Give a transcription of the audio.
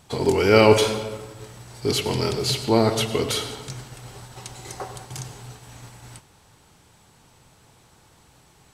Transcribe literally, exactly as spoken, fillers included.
all the way out. This one then is blocked, but